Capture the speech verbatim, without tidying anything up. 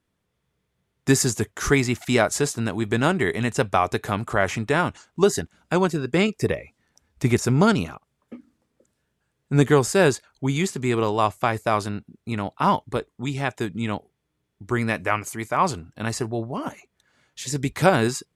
This is the crazy fiat system that we've been under, and it's about to come crashing down. Listen, I went to the bank today to get some money out. And the girl says, we used to be able to allow five thousand, you know, out, but we have to, you know, bring that down to three thousand. And I said, well, why? She said, because